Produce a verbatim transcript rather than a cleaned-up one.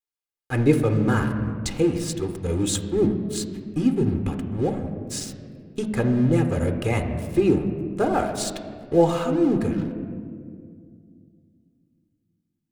And if a man taste of those fruits, even but once, he can never again feel thirst or hunger.